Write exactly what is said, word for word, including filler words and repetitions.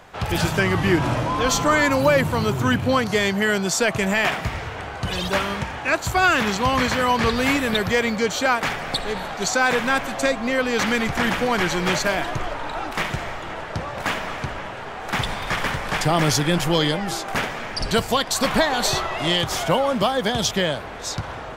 It's a thing of beauty. They're straying away from the three-point game here in the second half. And um, that's fine as long as they're on the lead and they're getting good shots. They've decided not to take nearly as many three-pointers in this half. Thomas against Williams. Deflects the pass. It's stolen by Vasquez.